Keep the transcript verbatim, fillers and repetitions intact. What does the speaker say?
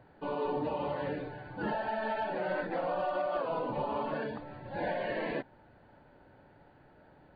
Oh, boys, let her go, boys.